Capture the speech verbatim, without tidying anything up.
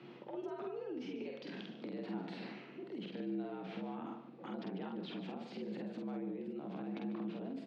unser Community gibt. In der Tat. Ich bin äh, vor anderthalb Jahren jetzt schon fast hier das erste Mal gewesen auf einer kleinen Konferenz.